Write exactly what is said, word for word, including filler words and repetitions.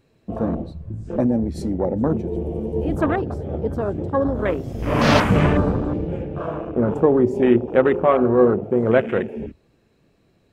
things, and then we see what emerges. It's a race. It's a total race. You know, until we see every car on the road being electric,